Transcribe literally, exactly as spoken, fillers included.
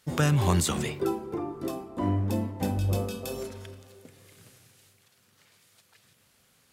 Beim Honzovi.